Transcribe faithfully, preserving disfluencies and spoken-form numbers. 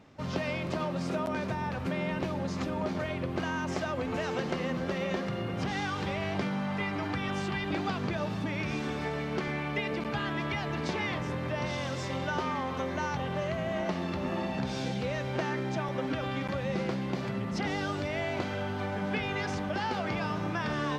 Jane told a story about a man who was too afraid to fly, so he never did live. Tell me, did the wind sweep you off your feet? Did you finally get the chance to dance along the light of day and head back toward the Milky Way? Tell me, did Venus blow your mind?